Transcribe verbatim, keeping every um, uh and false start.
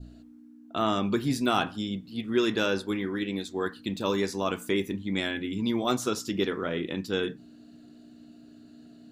Um, but he's not. He he really does, when you're reading his work, you can tell he has a lot of faith in humanity, and he wants us to get it right and to